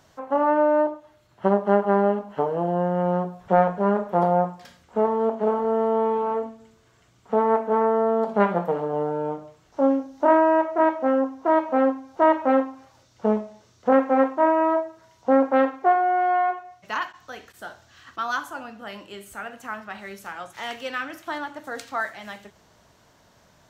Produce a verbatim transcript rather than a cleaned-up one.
My last song I'm playing is Sign of the Times by Harry Styles. And again, I'm just playing like the first part and like the